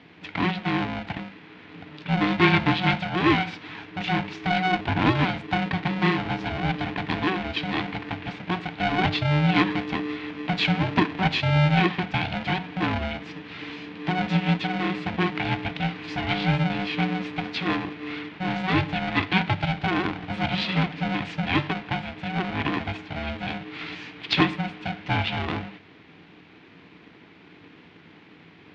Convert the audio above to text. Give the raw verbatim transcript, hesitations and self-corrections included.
Почему-то очень нехотя идет на улицу. Та удивительная собака, я таких в своей жизни еще не встречала. Но знаете, именно этот ритуал заряжает меня смехом, позитивом и радостью на день. В частности, тоже он.